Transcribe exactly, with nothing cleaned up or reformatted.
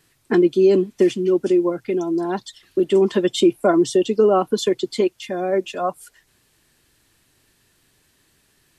And again, there's nobody working on that. We don't have a chief pharmaceutical officer to take charge of